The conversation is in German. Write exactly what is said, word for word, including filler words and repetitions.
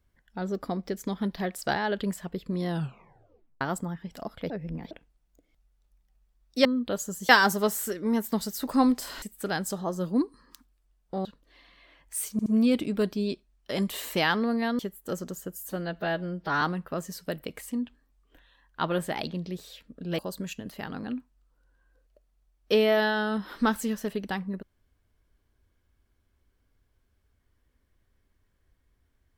Also kommt jetzt noch ein Teil zwei, allerdings habe ich mir Jahresnachricht auch gleich hingehört. Ja, das ist ja, also was mir jetzt noch dazu kommt, sitzt allein zu Hause rum und sinniert über die Entfernungen, jetzt, also dass jetzt seine beiden Damen quasi so weit weg sind, aber das sind ja eigentlich kosmischen Entfernungen. Er macht sich auch sehr viel Gedanken über